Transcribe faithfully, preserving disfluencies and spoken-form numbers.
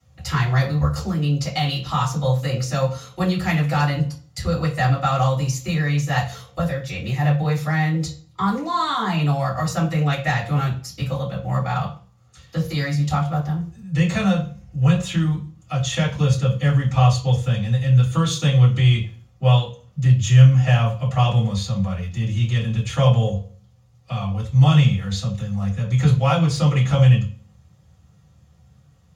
time, right? We were clinging to any possible thing. So when you kind of got into it with them about all these theories that whether Jamie had a boyfriend online or or something like that, do you want to speak a little bit more about the theories you talked about them? They kind of went through a checklist of every possible thing. And, and the first thing would be, well, did Jim have a problem with somebody? Did he get into trouble uh, with money or something like that? Because why would somebody come in and